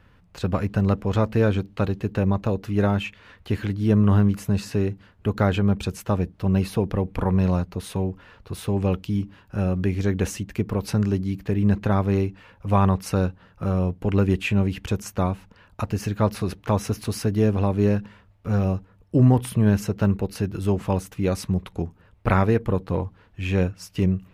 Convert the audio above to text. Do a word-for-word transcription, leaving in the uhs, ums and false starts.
třeba i tenhle pořad je a že tady ty témata otvíráš, těch lidí je mnohem víc, než si dokážeme představit. To nejsou pro promile, to jsou, to jsou velký, bych řekl, desítky procent lidí, kteří netráví Vánoce podle většinových představ. A ty si říkal, co, ptal ses, co se děje v hlavě, umocňuje se ten pocit zoufalství a smutku. Právě proto, že s tím